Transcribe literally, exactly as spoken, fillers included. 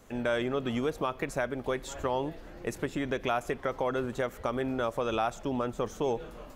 And uh, you know, the U S markets have been quite strong, especially the Class eight truck orders which have come in uh, for the last two months or so.